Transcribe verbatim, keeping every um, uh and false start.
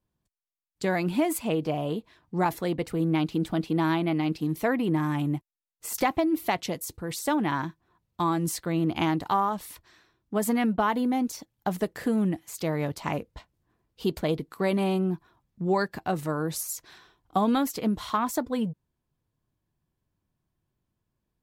During his heyday, roughly between nineteen twenty-nine and nineteen thirty-nine, Stepin Fetchit's persona, on screen and off, was an embodiment of the coon stereotype. He played grinning, work-averse, almost impossibly